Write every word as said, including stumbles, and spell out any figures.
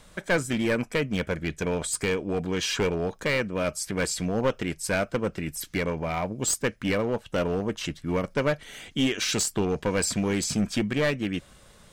Козленка, Днепропетровская область, Широкая, двадцать восьмого, тридцатого, тридцать первого августа, первого, второго, четвёртого и шестого по восьмое сентября, девять